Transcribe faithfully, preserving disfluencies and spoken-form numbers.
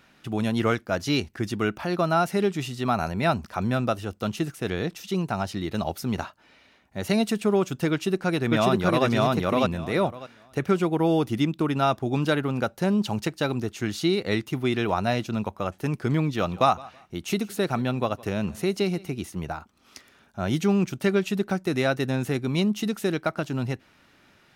이십오 년 일월까지 그 집을 팔거나 세를 주시지만 않으면 감면받으셨던 취득세를 추징당하실 일은 없습니다. 생애 최초로 주택을 취득하게 되면 취득하게 여러 가지 혜택이 여러 있는데요. 여러 가지. 대표적으로 디딤돌이나 보금자리론 같은 정책자금 대출 시 엘티브이를 완화해주는 것과 같은 금융지원과 취득세 감면과 같은 세제 혜택이 있습니다. 이 중 주택을 취득할 때 내야 되는 세금인 취득세를 깎아주는 혜택.